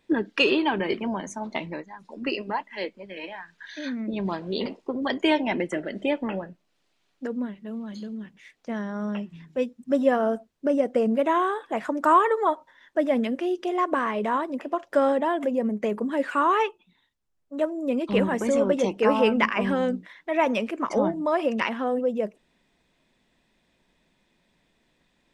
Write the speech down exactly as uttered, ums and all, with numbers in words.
là kỹ nào đấy, nhưng mà xong chẳng hiểu sao cũng bị mất hệt như thế à. Ừ. Nhưng mà nghĩ cũng vẫn tiếc nha, bây giờ vẫn tiếc luôn. Đúng rồi, đúng rồi, đúng rồi. Trời ơi, bây, bây giờ bây giờ tìm cái đó lại không có đúng không? Bây giờ những cái cái lá bài đó, những cái poster đó bây giờ mình tìm cũng hơi khó ấy. Giống những cái kiểu Ừ, hồi bây xưa giờ bây giờ trẻ kiểu hiện con đại ừ. hơn, nó ra những cái mẫu Chuẩn. mới hiện đại hơn bây giờ